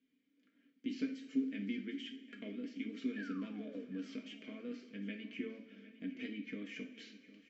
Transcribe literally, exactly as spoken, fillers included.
Besides food and beverage outlets, it also has a number of massage parlors and manicure and pedicure shops.